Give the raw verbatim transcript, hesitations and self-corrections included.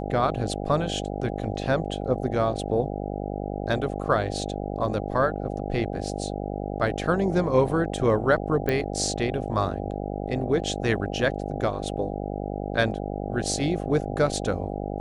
God has punished the contempt of the gospel and of Christ on the part of the papists by turning them over to a reprobate state of mind, in which they reject the gospel and receive with gusto